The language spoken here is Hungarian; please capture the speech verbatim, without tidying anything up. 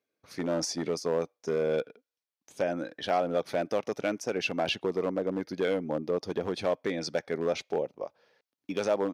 finanszírozott fenn, és államilag fenntartott rendszer, és a másik oldalon meg, amit ugye ön mondott, hogy hogyha a pénz bekerül a sportba. Igazából